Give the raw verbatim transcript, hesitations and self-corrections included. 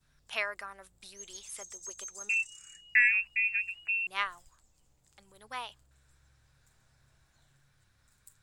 "Paragon of beauty," said the wicked woman. "Now," and went away.